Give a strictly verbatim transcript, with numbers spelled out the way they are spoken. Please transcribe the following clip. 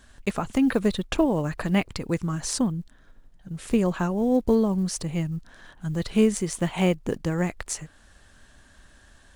If I think of it at all, I connect it with my son, and feel how all belongs to him, and that his is the head that directs it.